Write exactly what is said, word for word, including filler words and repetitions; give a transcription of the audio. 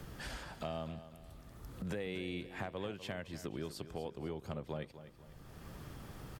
Um, they have a load of charities that we all support, that we all kind of like